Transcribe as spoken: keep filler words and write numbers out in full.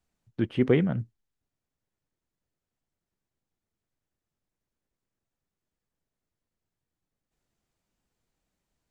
do tipo aí, mano?